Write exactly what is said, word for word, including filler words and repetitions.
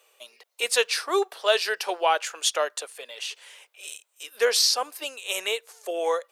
It's a true pleasure to watch from start to finish. There's something in it for